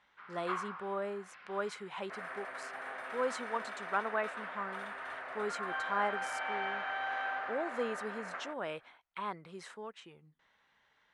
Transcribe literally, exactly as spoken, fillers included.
Lazy boys, boys who hated books, boys who wanted to run away from home, boys who were tired of school. All these were his joy and his fortune.